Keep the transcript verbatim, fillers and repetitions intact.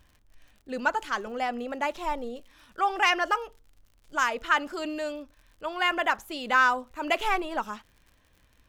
หรือมาตรฐานโรงแรมนี้มันได้แค่นี้โรงแรมเราต้องหลายพันคืนนึงโรงแรมระดับสี่ดาวทำได้แค่นี้เหรอคะ